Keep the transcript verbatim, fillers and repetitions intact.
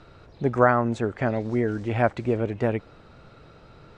the grounds are kind of weird. You have to give it a dedication.